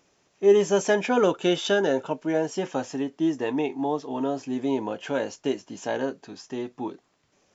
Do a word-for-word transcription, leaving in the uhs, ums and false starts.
It is a central location and comprehensive facilities that make most owners living in mature estates decide to stay put